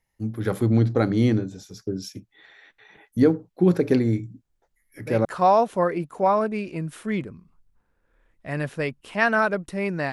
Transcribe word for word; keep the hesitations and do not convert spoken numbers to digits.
Já fui muito para Minas, essas coisas assim. E eu curto aquele... Aquela... They call for equality in freedom. And if they cannot obtain that,